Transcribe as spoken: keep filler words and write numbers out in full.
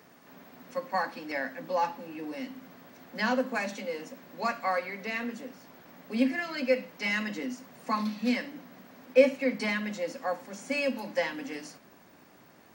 for parking there and blocking you in. Now the question is, what are your damages? Well, you can only get damages from him if your damages are foreseeable damages